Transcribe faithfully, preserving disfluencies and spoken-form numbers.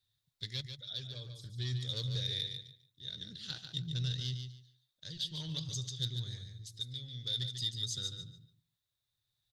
بجد عايز اقعد في البيت اربي عيال، يعني من حقي ان انا ايه اعيش معاهم لحظات حلوه، يعني مستنيهم بقالي كتير مثلا.